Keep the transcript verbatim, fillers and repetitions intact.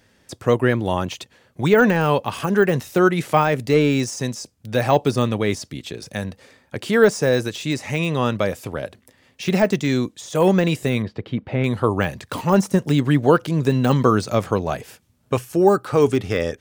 program launched, we are now one hundred thirty-five days since the help is on the way speeches. And Akira says that she is hanging on by a thread. She'd had to do so many things to keep paying her rent, constantly reworking the numbers of her life. Before COVID hit,